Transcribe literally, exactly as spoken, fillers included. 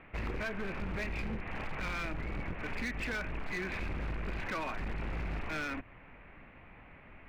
Fabulous invention. Um, the future is the sky. Um,